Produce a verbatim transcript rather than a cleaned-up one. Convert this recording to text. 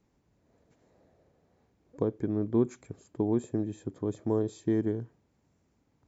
папины дочки сто восемьдесят восьмая серия